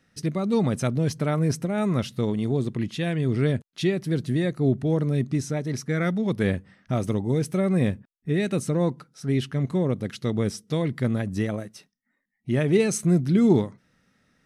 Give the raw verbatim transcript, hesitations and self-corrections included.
Если подумать, с одной стороны странно, что у него за плечами уже четверть века упорной писательской работы, а с другой стороны, и этот срок слишком короток, чтобы столько наделать. «Я вес ныдлю!»